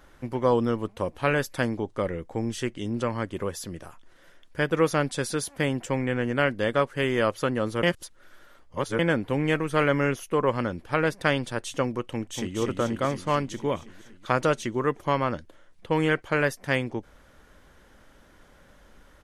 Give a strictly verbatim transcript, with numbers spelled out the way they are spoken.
정부가 오늘부터 팔레스타인 국가를 공식 인정하기로 했습니다. 페드로 산체스 스페인 총리는 이날 내각회의에 앞선 연설에 스페인은 동예루살렘을 수도로 하는 팔레스타인 자치정부 통치 요르단강 서안지구와 가자 지구를 포함하는 통일 팔레스타인 국